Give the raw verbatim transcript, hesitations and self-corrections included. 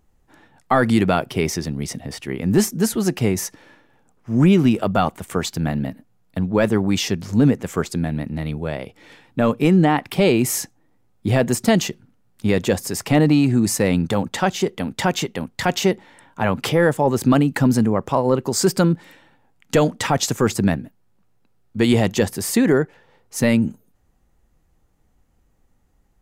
argued about cases in recent history. And this this was a case really about the First Amendment and whether we should limit the First Amendment in any way. Now, in that case, you had this tension. You had Justice Kennedy who was saying, don't touch it, don't touch it, don't touch it. I don't care if all this money comes into our political system. Don't touch the First Amendment. But you had Justice Souter saying,